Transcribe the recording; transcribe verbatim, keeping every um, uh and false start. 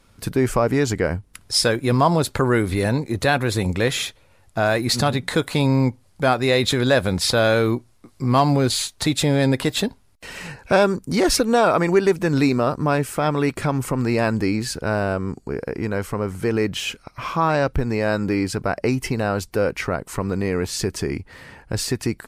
to do five years ago. So your mum was Peruvian, your dad was English. Uh, you started mm-hmm. cooking about the age of eleven. So mum was teaching you in the kitchen? Um, yes and no. I mean, we lived in Lima. My family come from the Andes, um, you know, from a village high up in the Andes, about eighteen hours dirt track from the nearest city, a city